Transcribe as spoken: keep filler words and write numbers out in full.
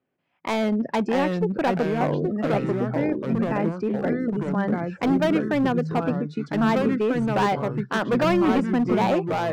And I did and actually put up a poll in the Facebook group, and you guys did vote for this one. And you voted for another topic which you tied with this, but um, we're going with this one today.